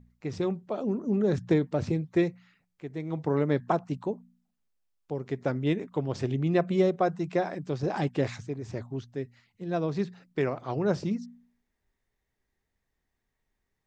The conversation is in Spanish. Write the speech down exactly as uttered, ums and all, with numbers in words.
que sea un, un, un este, paciente que tenga un problema hepático, porque también como se elimina vía hepática, entonces hay que hacer ese ajuste en la dosis, pero aún así